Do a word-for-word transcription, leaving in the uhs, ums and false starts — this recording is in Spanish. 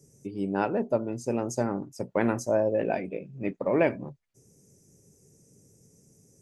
originales también se lanzan, se pueden lanzar desde el aire, no hay problema.